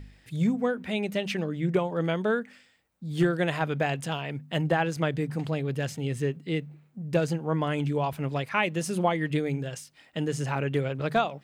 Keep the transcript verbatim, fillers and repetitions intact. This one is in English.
If you weren't paying attention or you don't remember, you're going to have a bad time. And that is my big complaint with Destiny, is it it doesn't remind you often of like, hi, this is why you're doing this, and this is how to do it. Like, oh,